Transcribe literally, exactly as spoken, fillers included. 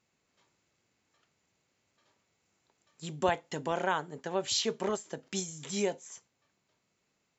ебать ты баран это вообще просто пиздец